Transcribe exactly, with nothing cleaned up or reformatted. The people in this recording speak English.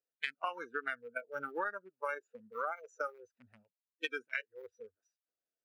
And always remember that when a word of advice from Baratta Sellers can help, it is at your service.